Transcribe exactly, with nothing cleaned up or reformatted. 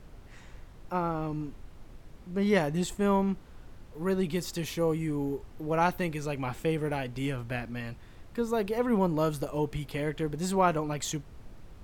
Um, but yeah, this film really gets to show you what I think is like my favorite idea of Batman. Because like everyone loves the O P character, but this is why I don't like super